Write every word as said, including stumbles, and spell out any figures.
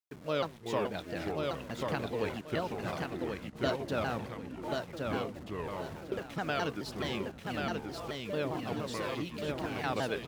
Well, sorry about that. Well, that's kind of the way he felt. That's kind of the way he felt. But, um, but, um, come out of this thing. Come out of this thing. Well, I would say he came out of it.